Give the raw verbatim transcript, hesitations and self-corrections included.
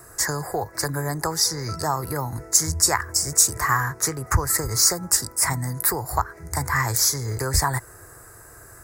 车祸，整个人都是要用支架支起他支离破碎的身体才能作画，但他还是留下了